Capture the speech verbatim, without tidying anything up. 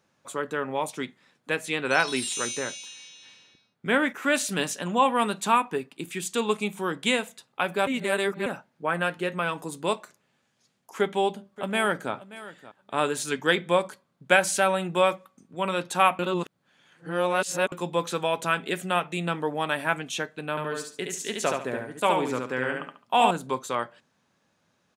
right there in Wall Street. That's the end of that lease right there. Merry Christmas, and while we're on the topic, if you're still looking for a gift, I've got you there. Why not get my uncle's book, Crippled America? Uh, this is a great book, best-selling book, one of the top political books of all time, if not the number one. I haven't checked the numbers. It's, it's up there. It's always up there. All his books are.